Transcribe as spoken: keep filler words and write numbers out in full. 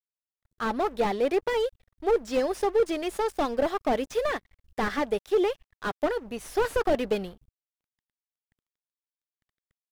ଆମ ଗ୍ୟାଲେରୀ ପାଇଁ ମୁଁ ଯେଉଁ ସବୁ ଜିନିଷ ସଂଗ୍ରହ କରିଛି ନା, ତାହା ଦେଖିଲେ ଆପଣ ବିଶ୍ୱାସ କରିବେନି।